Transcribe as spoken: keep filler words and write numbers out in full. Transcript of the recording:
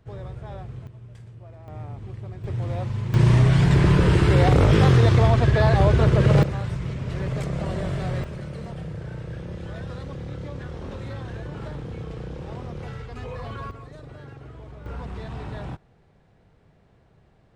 de avanzada para justamente poder eh, ya que vamos a esperar a otras personas más de esta ruta variante A veinte veintiuno. Con esto damos inicio a un segundo día de ruta. Vámonos prácticamente a Puerto Vallarta por los grupos que ya nos dijeron.